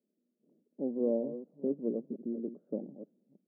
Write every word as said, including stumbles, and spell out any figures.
Overall, sales velocity looks strong.